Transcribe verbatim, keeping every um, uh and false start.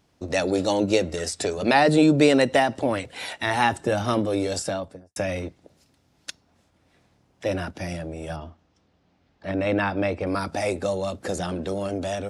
that we're going to give this to. Imagine you being at that point and have to humble yourself and say, they're not paying me, y'all. And they're not making my pay go up because I'm doing better